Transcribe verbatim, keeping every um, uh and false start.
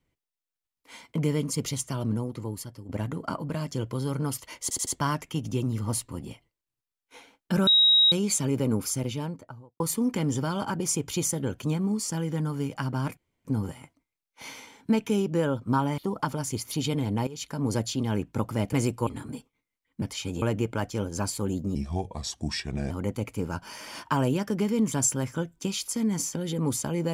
Gavin si přestal mnout vousatou bradu a obrátil pozornost zpátky k dění v hospodě. Roy, Sullivanův seržant, ho posunkem zval, aby si přisedl k němu, Sullivanovi a Bartonové. McKay byl malé a vlasy střižené na ježka mu začínaly prokvét mezi kolenami. Nadšení kolegy platil za solidního a zkušeného detektiva, ale jak Gavin zaslechl, těžce nesl, že mu Sullivan